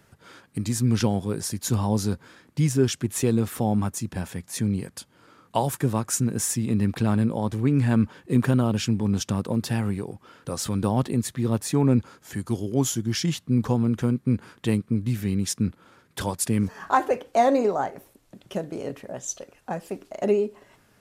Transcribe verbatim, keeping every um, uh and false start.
In diesem Genre ist sie zu Hause. Diese spezielle Form hat sie perfektioniert. Aufgewachsen ist sie in dem kleinen Ort Wingham im kanadischen Bundesstaat Ontario. Dass von dort Inspirationen für große Geschichten kommen könnten, denken die wenigsten. Trotzdem, I think any life can be interesting. I think any